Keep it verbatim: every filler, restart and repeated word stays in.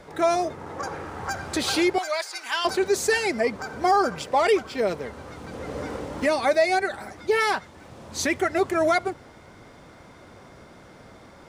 Go. Toshiba, Westinghouse are the same. They merged, bought each other. You know, are they under? Yeah. Secret nuclear weapon?